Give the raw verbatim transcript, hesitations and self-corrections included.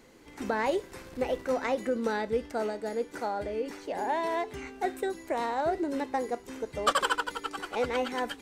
Bay, na ikaw ay graduate talaga ng college. Ah, I'm so proud nung natanggap ko to. And I have